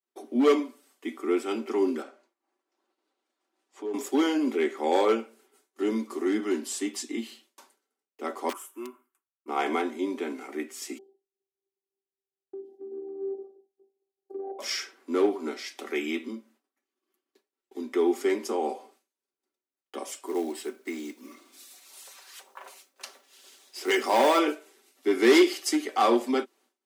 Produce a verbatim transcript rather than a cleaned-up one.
Ruhm die Größeren drunter. Vorm vollen Regal rüm grübeln sitz ich, da Kosten nein mein Hintern ritzig. Noch ne Streben und da fängt's an, das große Beben. Das Regal bewegt sich auf mir